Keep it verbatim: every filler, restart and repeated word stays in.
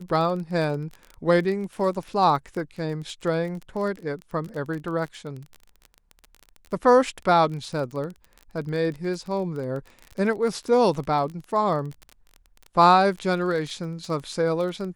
brown hen, waiting for the flock that came straying toward it from every direction. The first Bowden settler had made his home there, and it was still the Bowden farm. Five generations of sailors and